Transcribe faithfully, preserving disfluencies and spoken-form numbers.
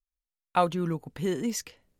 Audiologopædisk